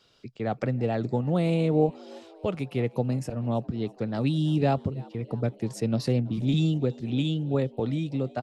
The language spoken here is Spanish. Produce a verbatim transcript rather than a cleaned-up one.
quiere aprender algo nuevo, porque quiere comenzar un nuevo proyecto en la vida, porque quiere convertirse, no sé, en bilingüe, trilingüe, políglota.